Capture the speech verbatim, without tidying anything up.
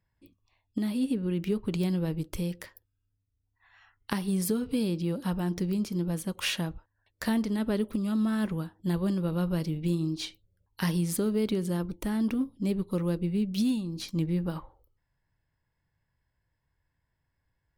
na haihi buri byokurya nibabiteeka. Ah'izooba eryo abantu baingi nibaza kushaba kandi n'abarikunywa amaarwa nabo nibaba bari baingi. Ah'izooba eryo za Butandu n'ebikorwa bibi bingi nibibaho.